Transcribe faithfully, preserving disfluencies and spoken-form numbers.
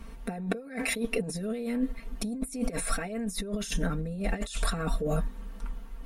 Beim Bürgerkrieg in Syrien dient sie der Freien Syrischen Armee als Sprachrohr.